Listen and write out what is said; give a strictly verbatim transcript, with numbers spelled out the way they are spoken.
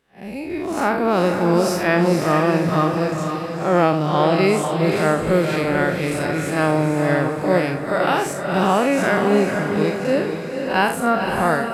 and around the holidays, we are approaching our cases now when we're recording. For us, the holidays aren't really predictive. That's not the part.